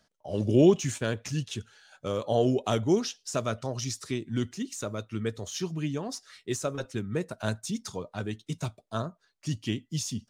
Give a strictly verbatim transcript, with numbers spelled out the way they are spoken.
En gros, tu fais un clic euh, en haut à gauche, ça va t'enregistrer le clic, ça va te le mettre en surbrillance et ça va te le mettre un titre avec étape un, cliquez ici.